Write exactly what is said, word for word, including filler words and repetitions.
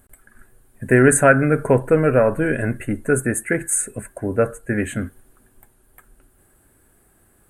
They reside in the Kota Meradu and Pitas districts of Kudat Division.